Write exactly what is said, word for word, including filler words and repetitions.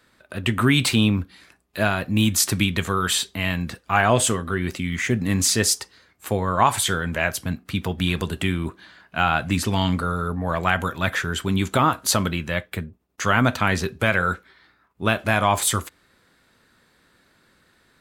a degree team uh, needs to be diverse. And I also agree with you. You shouldn't insist for officer advancement people be able to do uh, these longer, more elaborate lectures. When you've got somebody that could dramatize it better, let that officer